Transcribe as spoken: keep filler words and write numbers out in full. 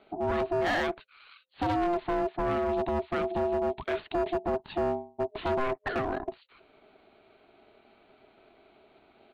was not sitting on the phone for hours a day, five days a week, asking people to clean out currents.